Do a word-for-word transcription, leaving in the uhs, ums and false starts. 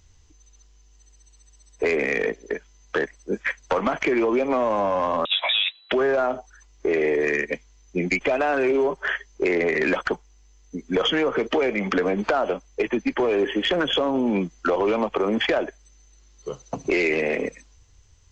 Eh, por más que el gobierno pueda eh, indicar algo, eh, los que los únicos que pueden implementar este tipo de decisiones son los gobiernos provinciales. Eh,